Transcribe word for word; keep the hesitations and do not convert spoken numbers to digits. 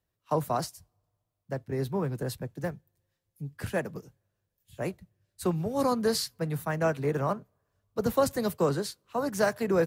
how fast that player is moving with respect to them. Incredible, right? So more on this when you find out later on. But the first thing, of course, is how exactly do I